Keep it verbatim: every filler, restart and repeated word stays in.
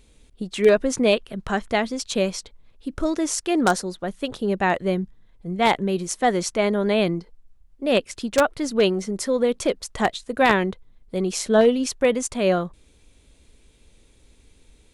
He drew up his neck and puffed out his chest. He pulled his skin muscles by thinking about them, and that made his feathers stand on end. Next, he dropped his wings until their tips touched the ground. Then he slowly spread his tail.